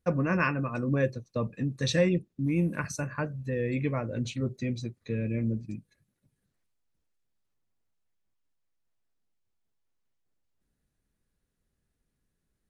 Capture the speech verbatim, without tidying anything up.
بناء على معلوماتك، طب انت شايف مين احسن حد يجي بعد انشيلوتي يمسك ريال مدريد؟